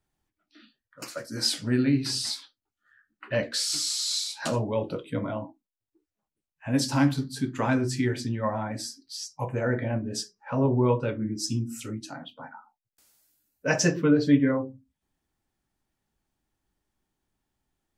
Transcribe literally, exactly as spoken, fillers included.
Goes like this, release, X, hello world.qml. And it's time to, to dry the tears in your eyes. It's up there again, this hello world that we've seen three times by now. That's it for this video.